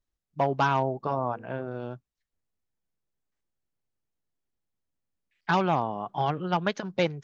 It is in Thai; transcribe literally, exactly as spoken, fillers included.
เบาๆก่อนเออเอาเหรออ๋อเราไม่จำเป็น